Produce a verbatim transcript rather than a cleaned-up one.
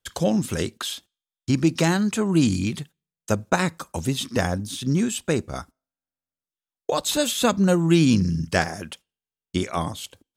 cornflakes, he began to read the back of his dad's newspaper. "What's a submarine, Dad?" he asked.